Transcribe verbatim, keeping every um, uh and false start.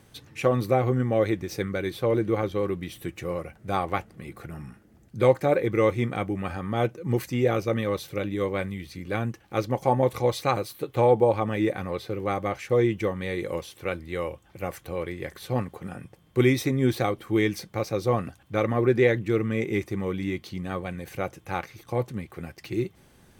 شانزدهم ماه دسامبر سال دو هزار و بیست و چهار دعوت می کنم. دکتر ابراهیم ابو محمد مفتی اعظم استرالیا و نیوزیلند از مقامات خواسته است تا با همه عناصر و بخش‌های جامعه استرالیا رفتار یکسان کنند. پلیس نیو ساوت ویلز پس از آن در مورد یک جرم احتمالی کینه و نفرت تحقیقات می کند که